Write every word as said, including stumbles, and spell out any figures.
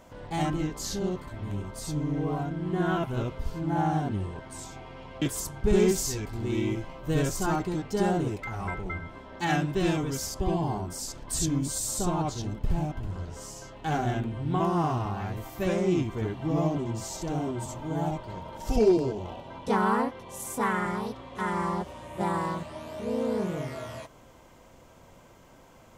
and it took me to another planet. It's basically their psychedelic album and their response to Sergeant Pepper's, and my favorite Rolling Stones record for Dark Side of the Moon.